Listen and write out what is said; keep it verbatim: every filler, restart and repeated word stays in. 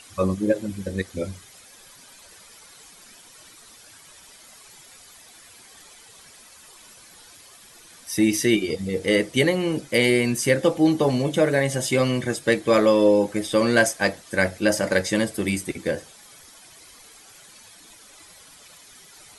Palomitas antes de claro. Sí, sí, eh, eh, tienen eh, en cierto punto mucha organización respecto a lo que son las, atrac- las atracciones turísticas.